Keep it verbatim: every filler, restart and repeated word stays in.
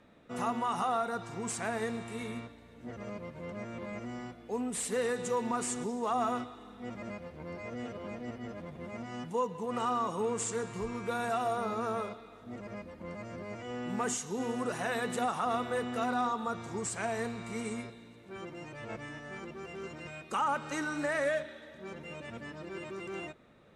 था महारत हुसैन की, उनसे जो मस हुआ वो गुनाहों से धुल गया। मशहूर है जहां में करामत हुसैन की, कातिल ने